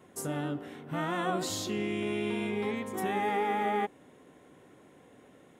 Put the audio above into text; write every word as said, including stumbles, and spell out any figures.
somehow shifted.